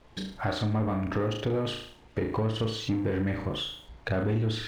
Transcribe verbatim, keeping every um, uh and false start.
Asomaban rostros pecosos y bermejos, cabellos